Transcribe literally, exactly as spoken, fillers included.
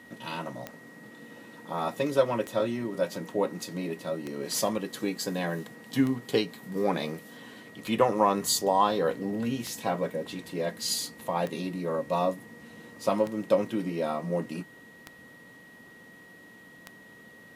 animal. Uh, things I want to tell you that's important to me to tell you is some of the tweaks in there, and do take warning. If you don't run Sly, or at least have like a G T X five eighty or above, some of them don't do the uh, more deep